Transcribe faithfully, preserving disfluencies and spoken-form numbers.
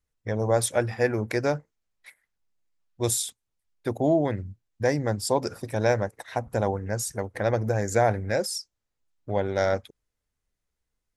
يلا بقى سؤال حلو كده. بص، تكون دايما صادق في كلامك حتى لو الناس لو كلامك ده هيزعل الناس، ولا